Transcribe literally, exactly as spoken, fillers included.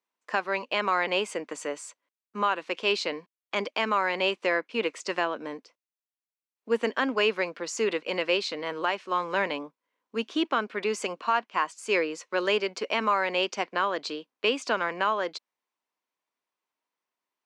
covering mRNA synthesis, modification, and mRNA therapeutics development. With an unwavering pursuit of innovation and lifelong learning, we keep on producing podcast series related to mRNA technology based on our knowledge